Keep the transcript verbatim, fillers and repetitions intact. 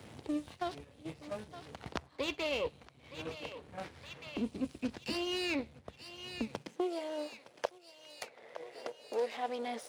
Titik. So yeah, we're having a